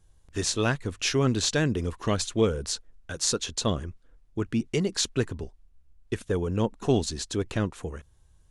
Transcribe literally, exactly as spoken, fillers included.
This lack of true understanding of Christ's words at such a time would be inexplicable if there were not causes to account for it.